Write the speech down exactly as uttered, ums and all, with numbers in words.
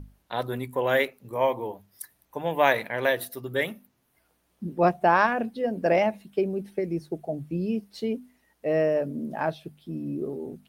a do Nicolai Gogol. Como vai, Arlete? Tudo bem? Boa tarde, André. Fiquei muito feliz com o convite. É, acho que o